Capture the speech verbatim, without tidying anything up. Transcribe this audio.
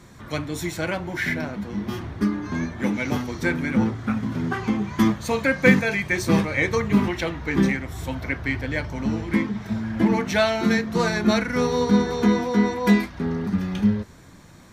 Quando si sarà mosciato, io me lo conserverò. Sono tre petali tesoro ed ognuno c'ha un pensiero. Sono tre petali a colori, uno giallo e due marroni.